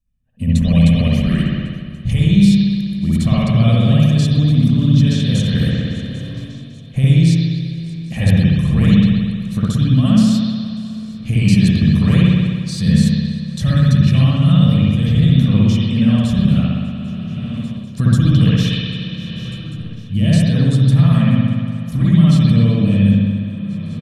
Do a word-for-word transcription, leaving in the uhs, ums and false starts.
In twenty twenty-three, haze, we've talked about it like this with you just yesterday. Haze has been great for two months. Haze has been great since turning to John Nolly, the hitting coach in Altoona, for tutelage. Yes, there was a time, three months ago, when